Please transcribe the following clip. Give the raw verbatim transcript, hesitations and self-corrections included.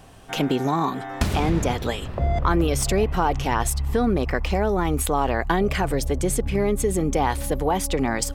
can be long and deadly. On the Astray podcast, filmmaker Caroline Slaughter uncovers the disappearances and deaths of Westerners